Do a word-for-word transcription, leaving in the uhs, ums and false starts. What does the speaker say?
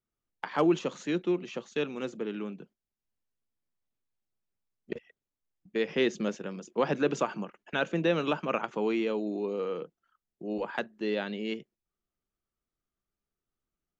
احول شخصيته للشخصيه المناسبه للون ده. بحيث مثلا مثلا واحد لابس احمر، احنا عارفين دايما الاحمر عفويه و... وحد يعني ايه.